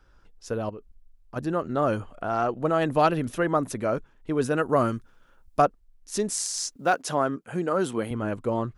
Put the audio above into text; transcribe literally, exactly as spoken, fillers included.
said Albert. I do not know. Uh, when I invited him three months ago, he was then at Rome, but since that time, who knows where he may have gone.